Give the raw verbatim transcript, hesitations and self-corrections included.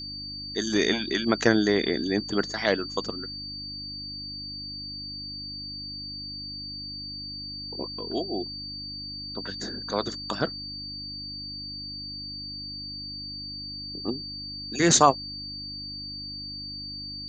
اللي ال- المكان اللي, اللي انت مرتاحه له الفتره اللي اوه. طب تقعدي في القاهره؟ م? ليه صعب؟